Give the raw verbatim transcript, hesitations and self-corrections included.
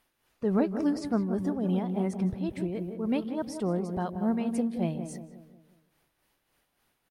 The recluse from Lithuania and his compatriot were making up stories about mermaids and fays.